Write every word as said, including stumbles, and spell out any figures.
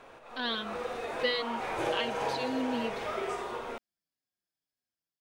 Um, then I do need